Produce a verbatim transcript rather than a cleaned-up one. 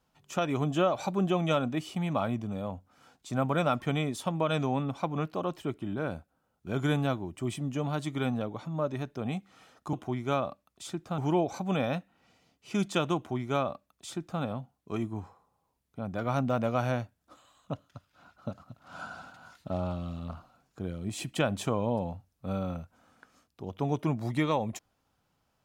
차디 혼자 화분 정리하는데 힘이 많이 드네요. 지난번에 남편이 선반에 놓은 화분을 떨어뜨렸길래 왜 그랬냐고 조심 좀 하지 그랬냐고 한마디 했더니 그거 보기가 싫다는 후로 화분에 히읗자도 보기가 싫다네요. 어이구 그냥 내가 한다 내가 해. 아 그래요. 쉽지 않죠. 예. 또 어떤 것들은 무게가 엄청